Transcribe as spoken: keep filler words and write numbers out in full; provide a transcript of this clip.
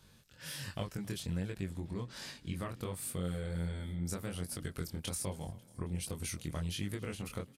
Autentycznie, najlepiej w Google i warto w, e, zawężać sobie, powiedzmy, czasowo również to wyszukiwanie, czyli wybrać na przykład